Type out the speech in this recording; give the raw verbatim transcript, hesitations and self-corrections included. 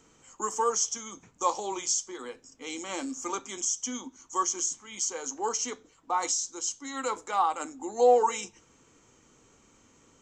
refers to the Holy Spirit. Amen. Philippians two verses three says, worship by the Spirit of God and glory